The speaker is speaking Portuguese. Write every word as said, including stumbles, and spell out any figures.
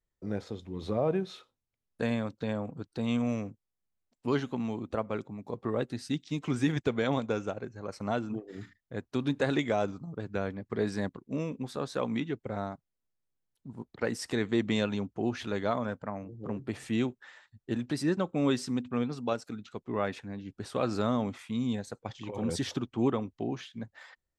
nessas duas áreas? Tenho, tenho. Eu tenho. Hoje, como eu trabalho como copywriter em si, que inclusive também é uma das áreas relacionadas, né? Uhum. É tudo interligado, na verdade, né? Por exemplo, um, um social media para para escrever bem ali um post legal, né? Para um, para um Uhum. perfil, ele precisa ter um conhecimento, pelo menos básico ali de copyright, né? De persuasão, enfim, essa parte de como se Correto. estrutura um post, né?